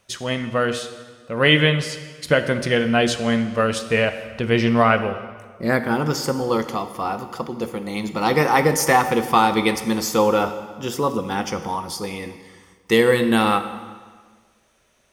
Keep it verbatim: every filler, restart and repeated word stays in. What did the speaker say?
win versus the Ravens. Expect them to get a nice win versus their division rival. Yeah, kind of a similar top five, a couple different names, but I got I got Stafford at five against Minnesota. Just love the matchup, honestly, and they're in uh,